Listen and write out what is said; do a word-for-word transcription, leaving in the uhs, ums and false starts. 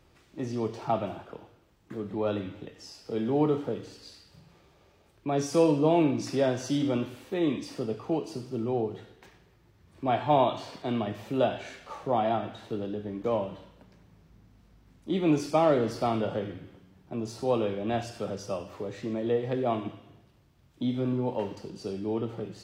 is your tabernacle, your dwelling place, O Lord of hosts. My soul longs, yes, even faints for the courts of the Lord. My heart and my flesh cry out for the living God. Even the sparrow has found a home, and the swallow a nest for herself, where she may lay her young. Even your altars, O Lord of hosts,